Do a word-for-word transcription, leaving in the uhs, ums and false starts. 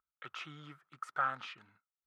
Achieve expansion.